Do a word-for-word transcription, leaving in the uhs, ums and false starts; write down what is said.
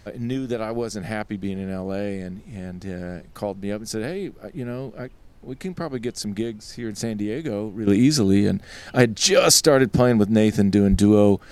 knew that I wasn't happy being in L A and and uh, called me up and said, hey, you know, I, we can probably get some gigs here in San Diego really easily. And I had just started playing with Nathan doing duo